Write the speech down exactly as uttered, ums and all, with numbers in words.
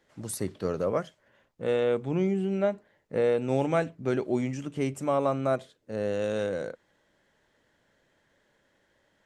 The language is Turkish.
Bu sektörde var. Ee, bunun yüzünden e, normal böyle oyunculuk eğitimi alanlar, e,